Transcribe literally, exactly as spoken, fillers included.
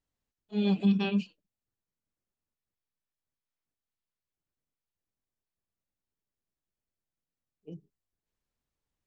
Mm, ujú.